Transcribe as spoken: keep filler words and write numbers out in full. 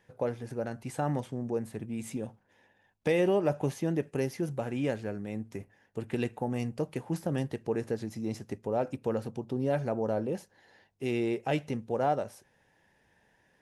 cuales les garantizamos un buen servicio. Pero la cuestión de precios varía realmente, porque le comento que justamente por esta residencia temporal y por las oportunidades laborales, eh, hay temporadas.